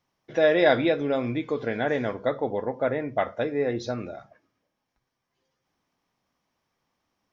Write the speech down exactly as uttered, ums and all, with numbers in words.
Baita ere abiadura handiko trenaren aurkako borrokaren partaidea izan da.